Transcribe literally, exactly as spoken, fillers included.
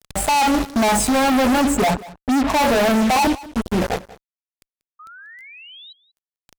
Vasari nació en Venecia, hijo de un tal Pío.